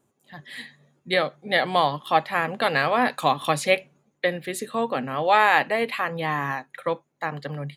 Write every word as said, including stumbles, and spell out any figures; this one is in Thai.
ค่ะ เดี๋ยว เดี๋ยวหมอขอถามก่อนนะว่า ขอ ขอเช็กเป็น Physical ก่อนเนาะว่า ได้ทานยาครบตามจำนวนที่